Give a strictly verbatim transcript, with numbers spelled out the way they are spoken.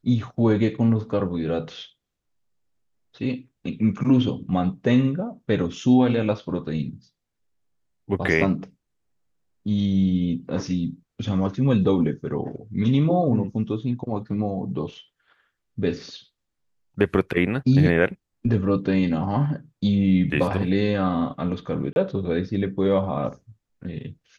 y juegue con los carbohidratos, ¿sí? E- Incluso mantenga, pero súbale a las proteínas, Ok, bastante. Y así, o sea, máximo el doble, pero mínimo uno mm, punto cinco máximo dos veces. de proteína en Y general. de proteína, ajá, y Listo. bájele a, a los carbohidratos, ahí sí le puede bajar. eh,